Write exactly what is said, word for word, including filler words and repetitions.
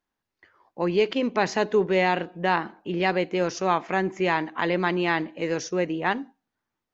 Horiekin pasatu behar da hilabete osoa Frantzian, Alemanian edo Suedian?